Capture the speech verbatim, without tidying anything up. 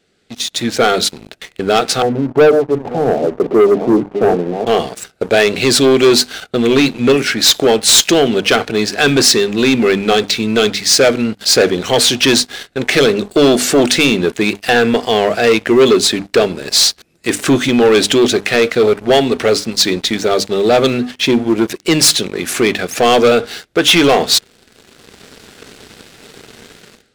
two thousand. In that time, he broke the power of the Guerrilla Group Planning Path. Obeying his orders, an elite military squad stormed the Japanese embassy in Lima in nineteen ninety-seven, saving hostages and killing all fourteen of the M R A guerrillas who'd done this. If Fukimori's daughter Keiko had won the presidency in two thousand eleven, she would have instantly freed her father, but she lost.